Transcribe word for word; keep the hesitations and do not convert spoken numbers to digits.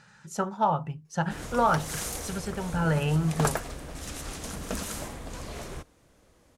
Isso é um hobby, sabe? Lógico, se você tem um talento...